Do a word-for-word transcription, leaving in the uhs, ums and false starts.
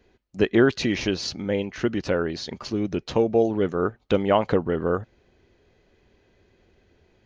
The Irtish's main tributaries include the Tobol River, Demyanka River.